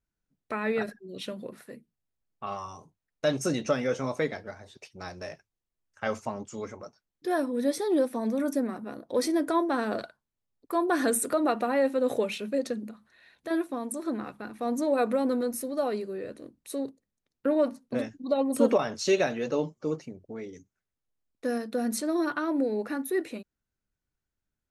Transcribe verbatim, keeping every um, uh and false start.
八月份的生活费。啊，但你自己赚一个生活费，感觉还是挺难的呀，还有房租什么的。对，我觉得现在觉得房租是最麻烦的。我现在刚把刚把刚把八月份的伙食费挣到，但是房租很麻烦，房租我还不知道能不能租到一个月的租。如果对，租到鹿特，租短期感觉都都挺贵的。对，短期的话，阿姆我看最便宜。